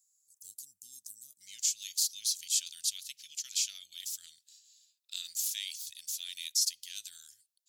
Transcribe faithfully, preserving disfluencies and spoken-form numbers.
they can be, they're not mutually exclusive of each other. And so I think people try to shy away from um, faith and finance together